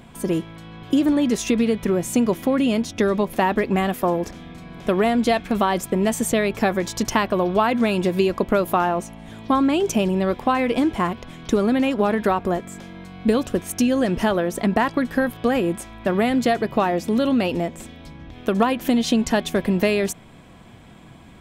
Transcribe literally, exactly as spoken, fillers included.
capacity, evenly distributed through a single forty inch durable fabric manifold. The Ramjet provides the necessary coverage to tackle a wide range of vehicle profiles, while maintaining the required impact to eliminate water droplets. Built with steel impellers and backward curved blades, the Ramjet requires little maintenance. The right finishing touch for conveyors